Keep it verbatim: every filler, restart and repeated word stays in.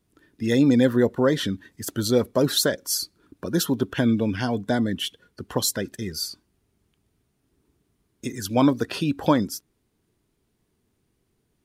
The aim in every operation is to preserve both sets, but this will depend on how damaged the prostate is. It is one of the key points